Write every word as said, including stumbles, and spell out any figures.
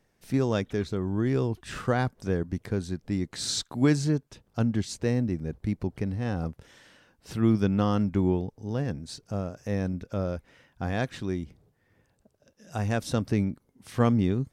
feel like there's a real trap there because of the exquisite understanding that people can have through the non-dual lens. Uh, and uh, I actually, I have something from you